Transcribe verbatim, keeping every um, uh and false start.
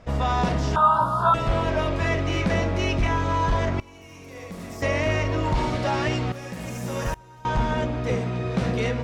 Faccio solo per dimenticarmi, seduta in questo ristorante che